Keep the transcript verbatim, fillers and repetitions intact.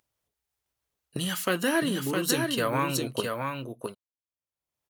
Ni afadhali niburuze mkia wangu kwenye